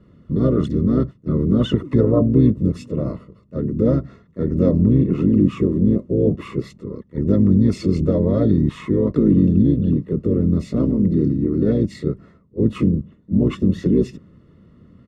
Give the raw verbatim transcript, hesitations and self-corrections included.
Она рождена в наших первобытных страхах, тогда, когда мы жили еще вне общества, когда мы не создавали еще той религии, которая на самом деле является очень мощным средством